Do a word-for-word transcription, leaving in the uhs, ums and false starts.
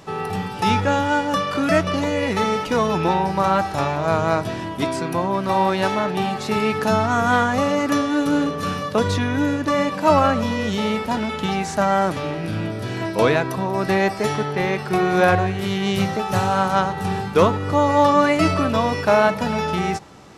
日が暮れて今日もまたいつもの山道帰る。途中で可愛いたぬきさん親子でテクテク歩いてた。どこへ行くのかたぬき